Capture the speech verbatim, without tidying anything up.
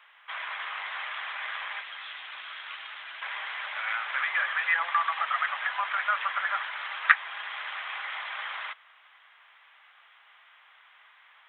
Sevilla, Emilia uno uno cuatro, ¿me confirmo autorizado su aterrizaje?